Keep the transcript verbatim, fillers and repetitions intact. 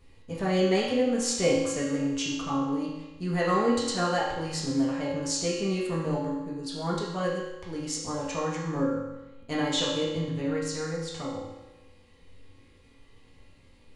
"If I am making a mistake," said Ling Chu calmly, "you have only to tell that policeman that I have mistaken you for Milburn, who is wanted by the police on a charge of murder, and I shall get into very serious trouble."